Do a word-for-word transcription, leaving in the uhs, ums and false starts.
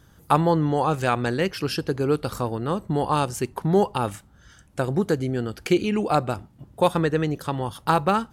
עמון, מואב ועמלק, שלושת הגלות האחרונות. מואב זה כמו אב, תרבות הדמיונות, כאילו אבא. כוח המדמה נקרא מוח אבא.